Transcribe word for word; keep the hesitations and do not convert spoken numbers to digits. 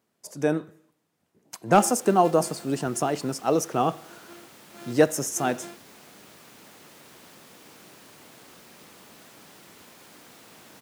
Denn das ist genau das, was für dich ein Zeichen ist. Alles klar, jetzt ist Zeit,